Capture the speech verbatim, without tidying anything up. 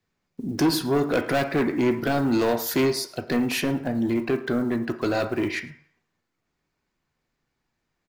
This work attracted Abraham Laufey's attention and later turned into collaboration.